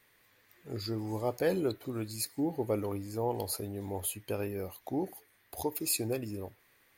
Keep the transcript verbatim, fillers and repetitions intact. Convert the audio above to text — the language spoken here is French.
Je vous rappelle tout le discours valorisant l'enseignement supérieur court, professionnalisant.